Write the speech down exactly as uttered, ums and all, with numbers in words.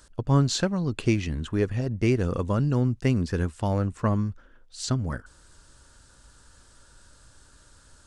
Upon several occasions, we have had data of unknown things that have fallen from somewhere.